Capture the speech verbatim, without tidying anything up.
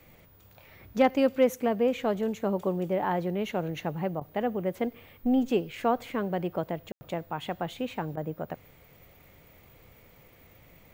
জাতীয় প্রেস ক্লাবে স্বজন সহকর্মীদের আয়োজনে স্মরণ সভায় বক্তারা বলেছেন, নিজে সৎ সাংবাদিকতার চর্চার পাশাপাশি সাংবাদিকতা